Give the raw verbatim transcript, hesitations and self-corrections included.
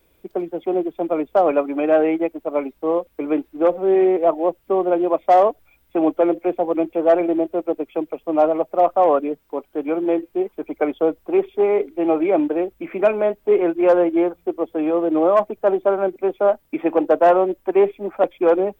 fiscalizaciones que se han realizado. La primera de ellas, que se realizó el veintidós de agosto del año pasado, se multó a la empresa por no entregar elementos de protección personal a los trabajadores. Posteriormente se fiscalizó el trece de noviembre y finalmente el día de ayer se procedió de nuevo a fiscalizar a la empresa y se constataron tres infracciones